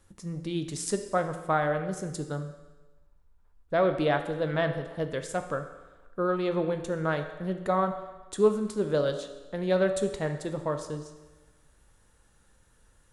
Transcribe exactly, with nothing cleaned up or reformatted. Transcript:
and indeed to sit by her fire and listen to them. That would be after the men had had their supper, early of a winter night, and had gone, two of them to the village, and the other to attend to the horses.